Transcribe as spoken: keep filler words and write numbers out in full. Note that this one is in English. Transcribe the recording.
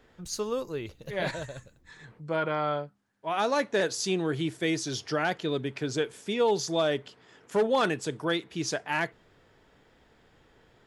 Absolutely. Yeah. But uh, well, I like that scene where he faces Dracula because it feels like, for one, it's a great piece of act.